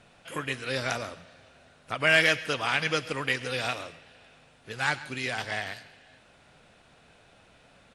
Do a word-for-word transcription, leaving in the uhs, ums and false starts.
எதிர்காலம், தமிழகத்து வாணிபத்தினுடைய எதிர்காலம் வினாக்குறியாக